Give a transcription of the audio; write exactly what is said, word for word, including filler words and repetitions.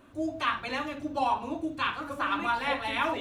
กูกักไปแล้วไงกูบอกมึงว่ากูกักตั้งแต่สามวันแรกแล้ว